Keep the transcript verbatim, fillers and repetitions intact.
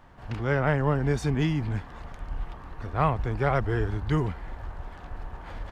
I'm glad I ain't running this in the evening, because I don't think I'll be able to do it.